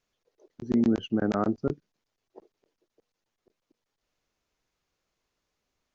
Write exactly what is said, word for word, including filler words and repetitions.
the Englishman answered.